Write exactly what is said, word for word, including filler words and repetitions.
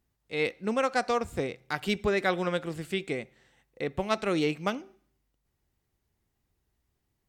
Eh, número catorce, aquí puede que alguno me crucifique. Eh, ponga Troy Aikman.